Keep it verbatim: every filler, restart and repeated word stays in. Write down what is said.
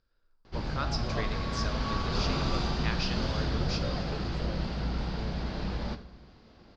while concentrating itself in the shape of passion or emotion.